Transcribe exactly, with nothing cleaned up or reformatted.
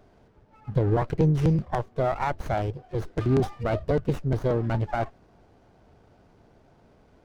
The rocket engine of the Abside is produced by Turkish missile manufacturer.